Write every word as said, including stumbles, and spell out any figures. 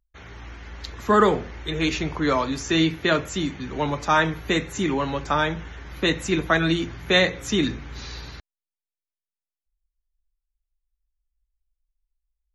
Further, in Haitian Creole, you say fertile. One more time, fertile. One more time, fertile. Finally, fertile.